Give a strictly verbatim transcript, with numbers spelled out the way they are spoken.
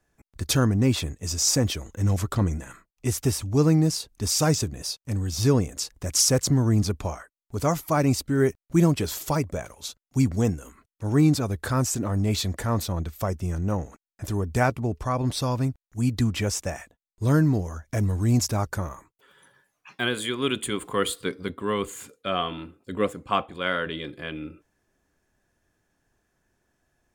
Determination is essential in overcoming them. It's this willingness, decisiveness, and resilience that sets Marines apart. With our fighting spirit, we don't just fight battles, we win them. Marines are the constant our nation counts on to fight the unknown. And through adaptable problem solving, we do just that. Learn more at marines dot com. And as you alluded to, of course, the, the growth um, the growth in popularity and, and